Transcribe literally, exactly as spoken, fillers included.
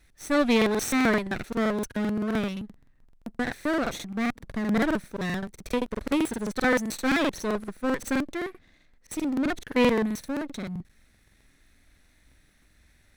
Sylvia was sorry that Flora was going away, but Philip should want the Palmetto flag to take the place of the Stars and Stripes over Fort Sumter seemed much greater misfortune.